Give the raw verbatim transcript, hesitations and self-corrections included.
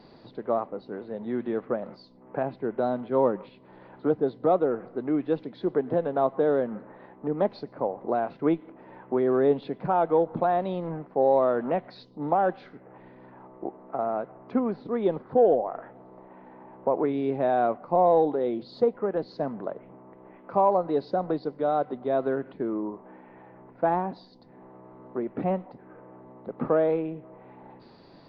district officers, and you, dear friends. Pastor Don George was with his brother, the new district superintendent, out there in New Mexico last week. We were in Chicago planning for next March uh, two, three, and four, what we have called a sacred assembly. Call on the assemblies of God together to fast, repent, to pray,